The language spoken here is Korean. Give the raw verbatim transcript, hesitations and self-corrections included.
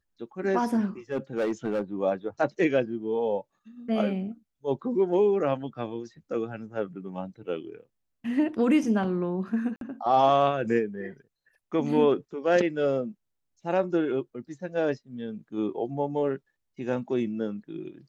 초콜릿 맞아요. 디저트가 있어가지고 아주 핫해가지고 아, 네. 뭐 그거 먹으러 한번 가보고 싶다고 하는 사람들도 많더라고요. 오리지널로. 아, 네네. 그 뭐 두바이는 사람들 얼- 얼핏 생각하시면 그 온몸을 휘감고 있는 그